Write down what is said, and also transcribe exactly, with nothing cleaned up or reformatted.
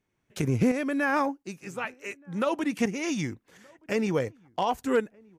Can you hear me now? It's like it, nobody can hear you. Anyway, after an